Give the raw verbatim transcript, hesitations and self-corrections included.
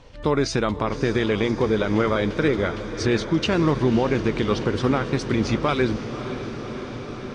actores serán parte del elenco de la nueva entrega. Se escuchan los rumores de que los personajes principales